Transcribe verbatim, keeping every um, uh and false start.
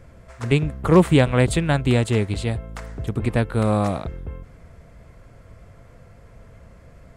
Mending Groove yang Legend nanti aja ya guys ya. Coba kita ke